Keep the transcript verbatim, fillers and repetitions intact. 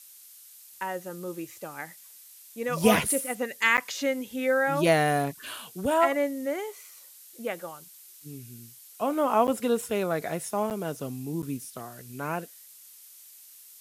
as a movie star, you know, yes. or just as an action hero. Yeah. Well, and in this, yeah, go on. Mm-hmm. Oh no, I was gonna say like I saw him as a movie star, not